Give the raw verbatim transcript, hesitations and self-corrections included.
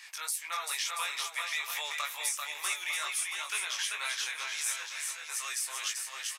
Internacional em Espanha, o P P volta a conseguir maioria absoluta nas regionais da Galiza nas eleições